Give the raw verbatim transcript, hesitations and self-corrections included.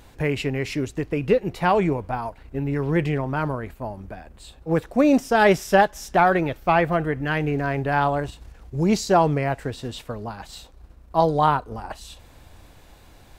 patient issues that they didn't tell you about in the original memory foam beds. With queen size sets starting at five hundred ninety-nine dollars, we sell mattresses for less, a lot less.